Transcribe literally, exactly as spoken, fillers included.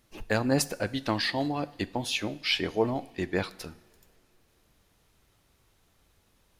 Ernest habite en chambre et pension chez Roland et Berthe.